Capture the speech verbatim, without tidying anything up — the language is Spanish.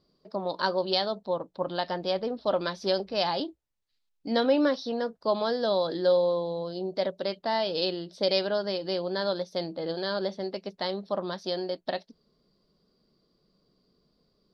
como agobiado por, por la cantidad de información que hay. No me imagino cómo lo, lo interpreta el cerebro de, de un adolescente, de un adolescente que está en formación de práctica